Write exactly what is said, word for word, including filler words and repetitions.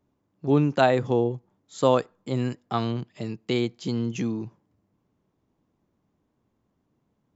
Woon Tai Ho Saw Ean Ang and Tay Chin Joo